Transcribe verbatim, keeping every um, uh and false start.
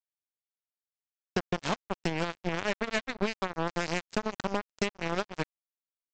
Someone come up to me, every week or someone come up to me,